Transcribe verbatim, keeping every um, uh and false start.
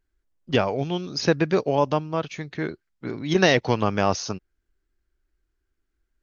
Ya onun sebebi o adamlar çünkü e, yine ekonomi aslında.